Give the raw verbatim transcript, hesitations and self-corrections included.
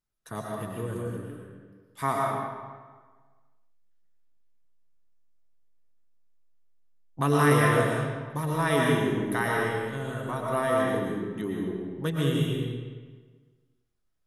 ครับเห็นด้วยเลยภาพบ้านไร่อะนะบ้านไร่อยู่ไกลเออบ้านไร่อยู่อยู่ไม่มี